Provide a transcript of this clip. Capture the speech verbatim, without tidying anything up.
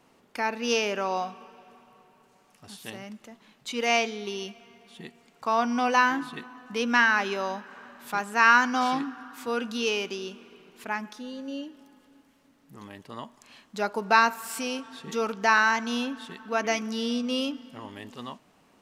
Carriero. Assente. Cirelli. Sì. Connola. Sì. De Maio. Fasano. Sì. Forghieri. Franchini. Al momento no. Giacobazzi. Sì. Giordani. Sì. Guadagnini. Al momento no.